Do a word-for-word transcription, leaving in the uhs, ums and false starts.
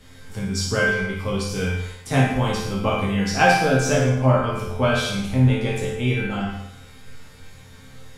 I think the spread is going to be close to ten points for the Buccaneers. As for that second part of the question, can they get to eight or nine?